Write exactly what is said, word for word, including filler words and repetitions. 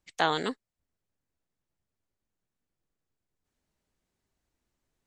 estado, ¿no?